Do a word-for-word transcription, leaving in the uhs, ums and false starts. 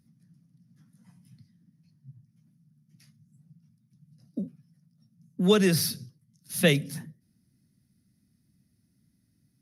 What is faith?